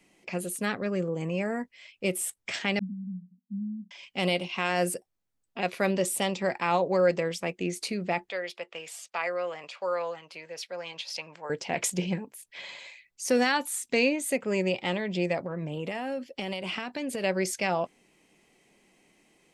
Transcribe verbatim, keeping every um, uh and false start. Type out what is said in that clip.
because it's not really linear. It's kind of, and it has uh, from the center outward, there's like these two vectors, but they spiral and twirl and do this really interesting vortex dance. So that's basically the energy that we're made of, and it happens at every scale.